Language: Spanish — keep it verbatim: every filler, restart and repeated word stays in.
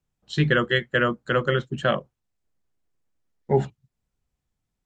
Sí, creo que, creo, creo que lo he escuchado. Uf,